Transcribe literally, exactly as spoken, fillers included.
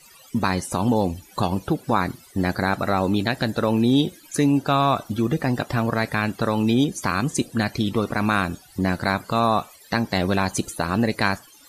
บ่ายสองโมงของทุกวันนะครับเรามีนัดกันตรงนี้ซึ่งก็อยู่ด้วยกันกับทางรายการตรงนี้สามสิบนาทีโดยประมาณนะครับก็ตั้งแต่เวลา สิบสามนาฬิกา